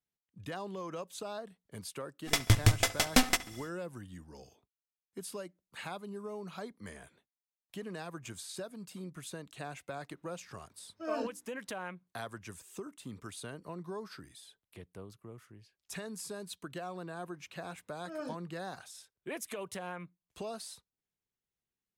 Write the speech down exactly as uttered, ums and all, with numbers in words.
Download Upside and start getting cash back wherever you roll. It's like having your own hype man. Get an average of seventeen percent cash back at restaurants. Oh, it's dinner time. Average of thirteen percent on groceries. Get those groceries. ten cents per gallon average cash back on gas. It's go time. Plus,